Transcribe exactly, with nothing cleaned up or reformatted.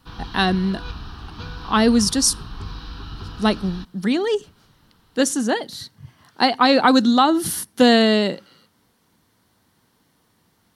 um, I was just like, really? This is it? I, I, I would love the